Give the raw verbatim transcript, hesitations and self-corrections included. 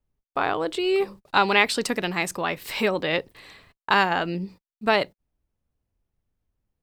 biology. Um, when I actually took it in high school, I failed it. Um, but